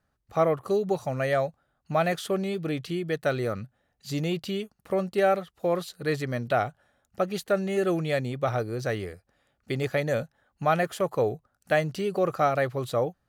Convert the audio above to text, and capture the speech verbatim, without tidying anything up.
भारतखौ बोखावनायाव मानेकश'नि ब्रैथि battalion, जिनैथि frontier force रेजिमेन्टआ पाकिस्ताननि रौनियानि बाहागो जायो, बेनिखायनो मानेकश'खौ दाइनथि गरखा राइफल्सआव